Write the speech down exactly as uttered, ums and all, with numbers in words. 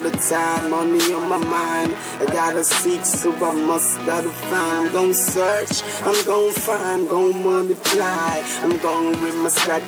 The time, money on my mind. I gotta seek, so I must gotta find. I'm gonna search, I'm gonna find, I'm gonna multiply. I'm gonna with my scratch.